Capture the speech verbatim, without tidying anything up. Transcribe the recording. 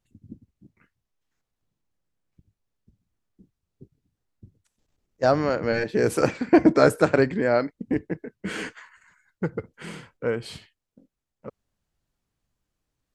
يا عم ماشي يا سلام. انت عايز تحرجني يعني. ماشي.